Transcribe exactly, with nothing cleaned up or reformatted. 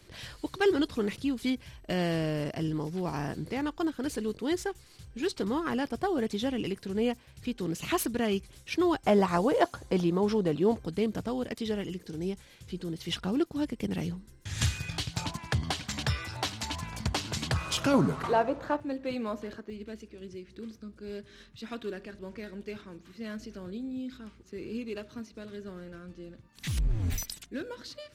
وقبل ما ندخل نحكيو في آه الموضوع نتاعنا قلنا خلينا نسالوا توانسه جوستومون على تطور التجاره الالكترونيه في تونس. حسب رايك شنو العوائق اللي موجوده اليوم قدام تطور التجاره الالكترونيه في تونس؟ فيش قولك وهكا كان رايهم؟ قولك لا بيت تخاف من البايمون سي خاطر يبقى سيكوريزي في تونس دونك باش يحطوا لا كارت بانكير نتاعهم في ان سيت ان ليني يخافوا. هذه لا برينسيبال ريزون انا عندي. لو مارشي